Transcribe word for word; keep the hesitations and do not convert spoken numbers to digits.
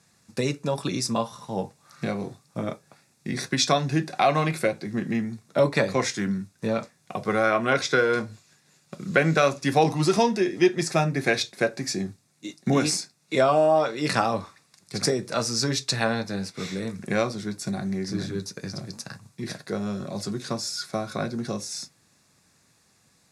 dort noch ein bisschen ins Machen kommen. Jawohl. Ja. Ich bin Stand heute auch noch nicht fertig mit meinem okay. Kostüm. Ja. Aber äh, am nächsten, wenn da die Folge rauskommt, wird mein Gelände fest fertig sein. Muss. Ich, ja, ich auch. Genau. Seht, also sonst haben wir das Problem. Ja, sonst wird es eng. Sonst wird es ja. eng. Ich ja. also wirklich als, verkleide mich als